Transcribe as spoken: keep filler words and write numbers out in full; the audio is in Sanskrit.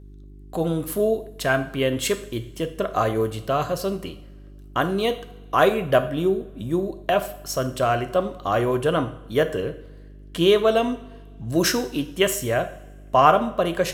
कुङ्ग्-फू चाम्पियन्शिप् इत्यत्र आयोजिताः सन्ति, अन्यत् ऐ डब्ल्यू यू एफ् सञ्चालितम् आयोजनं यत् केवलं वुशु इत्यस्य पारम्परिक